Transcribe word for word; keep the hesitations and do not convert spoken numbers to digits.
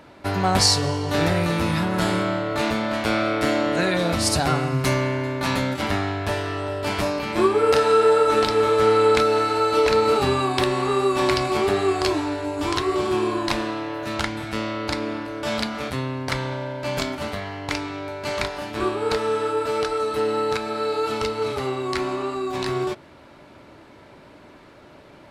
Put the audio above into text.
My soul behind this town.